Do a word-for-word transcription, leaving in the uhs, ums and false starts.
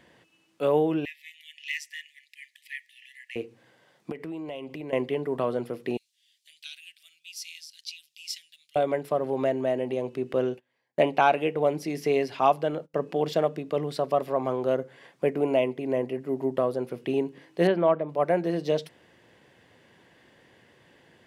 Oh, living on less than one point two five dollar a day between nineteen ninety and two thousand fifteen. Then target one B says achieve decent employment for women, men, and young people. Then target one C says half the n- proportion of people who suffer from hunger between nineteen ninety to two thousand fifteen. This is not important. This is just